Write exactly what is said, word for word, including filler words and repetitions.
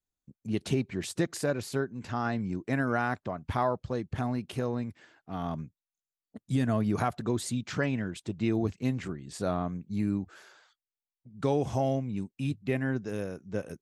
you tape your sticks at a certain time, you interact on power play, penalty killing. Um, you know, you have to go see trainers to deal with injuries. Um, you go home, you eat dinner the, the,